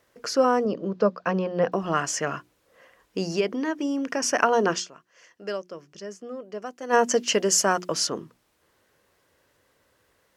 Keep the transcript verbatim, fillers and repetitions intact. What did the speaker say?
Sexuální útok ani neohlásila. Jedna výjimka se ale našla. Bylo to v březnu devatenáct set šedesát osm.